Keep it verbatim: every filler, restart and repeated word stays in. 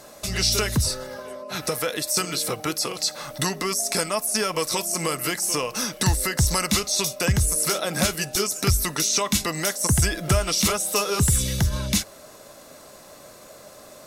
gesteckt. Da wär ich ziemlich verbittert. Du bist kein Nazi, aber trotzdem ein Wichser. Du fickst meine Bitch und denkst, es wär ein Heavy Diss, bis du geschockt bemerkst, dass sie deine Schwester ist.